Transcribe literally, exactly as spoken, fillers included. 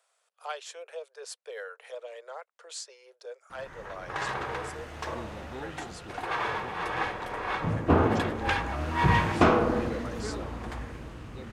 I should have despaired had I not perceived and idolized with it.